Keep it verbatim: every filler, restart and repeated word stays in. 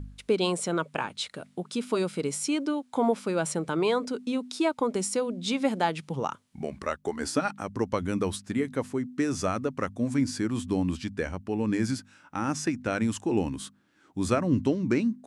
Experiência na prática. O que foi oferecido, como foi o assentamento e o que aconteceu de verdade por lá. Bom, para começar, a propaganda austríaca foi pesada para convencer os donos de terra poloneses a aceitarem os colonos. Usaram um tom bem